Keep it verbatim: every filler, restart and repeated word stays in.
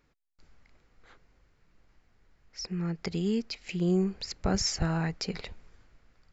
смотреть фильм спасатель